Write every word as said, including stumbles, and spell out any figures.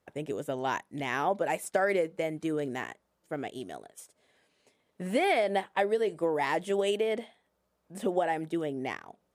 I think it was a lot now, but I started then doing that from my email list. Then I really graduated to what I'm doing now.